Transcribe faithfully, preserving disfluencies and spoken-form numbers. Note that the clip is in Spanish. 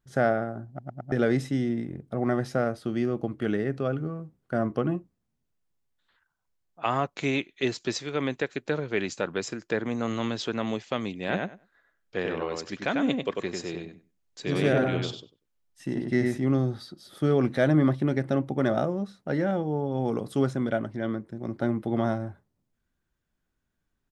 O sea, de la bici, ¿alguna vez has subido con piolet o algo? ¿Campones? Ah, que específicamente a qué te referís. Tal vez el término no me suena muy familiar, pero explícame porque se, se O oye sea, curioso. sí, es que si uno s- sube volcanes, me imagino que están un poco nevados allá o lo subes en verano generalmente, cuando están un poco más...